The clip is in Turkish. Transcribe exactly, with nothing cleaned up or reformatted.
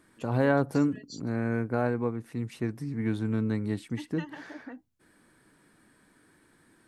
Hayatın e, galiba bir film şeridi gibi gözünün önünden geçmişti.